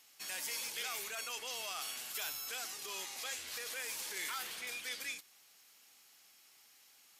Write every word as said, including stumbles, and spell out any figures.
Nayeli Laura Novoa, cantando veinte veinte. Ángel de Brito.